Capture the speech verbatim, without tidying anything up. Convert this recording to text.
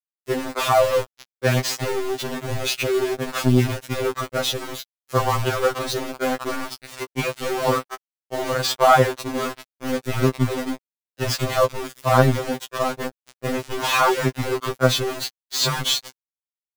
Meanwhile, backstage, an administrative and creative theater professionals from underrepresented backgrounds can be at their work or aspire to work in the theater community. This can help you find your next project, and if you hire theater professionals, search